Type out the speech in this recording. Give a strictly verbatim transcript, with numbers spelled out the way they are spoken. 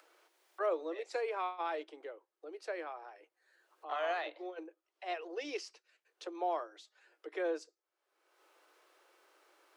Bro, let me tell you how high it can go. Let me tell you how high. Uh, All right. I'm going at least to Mars because